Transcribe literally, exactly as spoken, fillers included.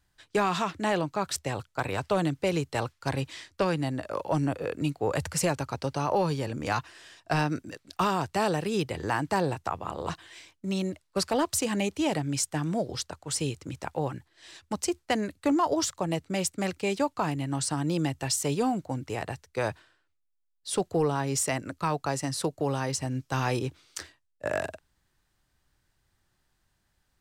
Jaaha, näillä on kaksi telkkaria, toinen pelitelkkari, toinen on, niin kuin, että sieltä katsotaan ohjelmia. Ähm, aa, täällä riidellään tällä tavalla. Niin, koska lapsihan ei tiedä mistään muusta kuin siitä, mitä on. Mutta sitten kyllä mä uskon, että meistä melkein jokainen osaa nimetä se jonkun, tiedätkö, sukulaisen, kaukaisen sukulaisen tai... Äh,